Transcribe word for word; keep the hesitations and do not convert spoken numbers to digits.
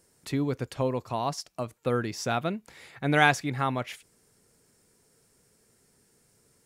two with a total cost of thirty-seven, and they're asking how much